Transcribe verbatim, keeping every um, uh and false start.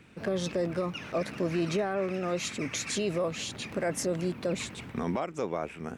Każdego odpowiedzialność, uczciwość, pracowitość. No bardzo ważne.